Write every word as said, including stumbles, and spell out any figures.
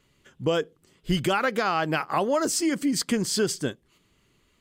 But he got a guy. Now, I want to see if he's consistent.